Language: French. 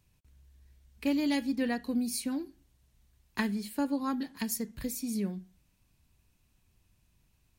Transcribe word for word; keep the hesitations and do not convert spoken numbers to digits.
Quel est l'avis de la commission ? Avis favorable à cette précision.